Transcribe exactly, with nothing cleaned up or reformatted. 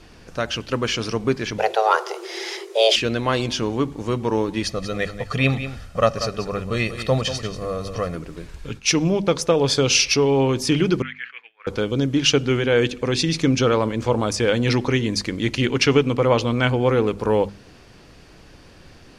Так, що треба щось зробити, щоб рятувати. І що немає іншого вибору дійсно для них, окрім братися до боротьби, в тому числі збройної боротьби. Чому так сталося, що ці люди, про яких ви говорите, вони більше довіряють російським джерелам інформації, аніж українським, які, очевидно, переважно не говорили про